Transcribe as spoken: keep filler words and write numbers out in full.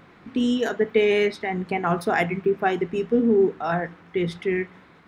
of the test and can also identify the people who are tested